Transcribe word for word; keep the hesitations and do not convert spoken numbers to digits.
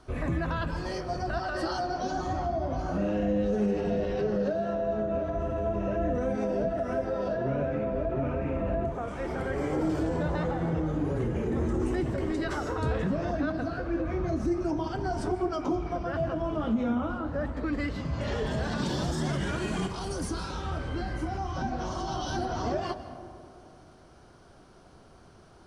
Sing noch mal andersrum und dann gucken wir mal den Monat hier, ha? Du nicht. Alles ab! Let's go!